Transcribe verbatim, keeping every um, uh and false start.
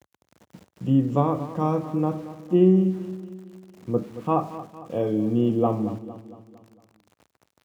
Vivekananda Medha and Neelam